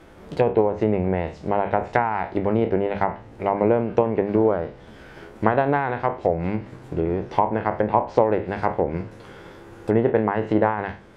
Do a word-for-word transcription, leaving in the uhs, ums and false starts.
เจ้าตัว ซี หนึ่ง Match มาลากัสการ์ Ebony ตัวนี้นะครับเรามาเริ่มต้นกันด้วยไม้ด้านหน้านะครับผมหรือท็อปนะครับเป็นท็อป Solid นะครับผมตัวนี้จะเป็นไม้ซีด้านะ